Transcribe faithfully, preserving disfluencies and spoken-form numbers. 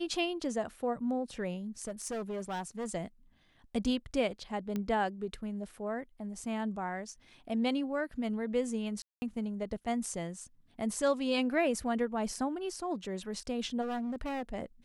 changes at Fort Moultrie since Sylvia's last visit. A deep ditch had been dug between the fort and the sandbars, and many workmen were busy in strengthening the defenses, and Sylvia and Grace wondered why so many soldiers were stationed along the parapet.